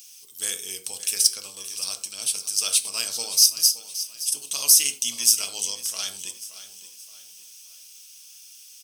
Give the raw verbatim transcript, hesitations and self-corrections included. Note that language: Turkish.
ve podcast kanalında da haddini aş, haddinizi aşmadan yapamazsınız. İşte bu tavsiye ettiğim dizi Amazon Prime'de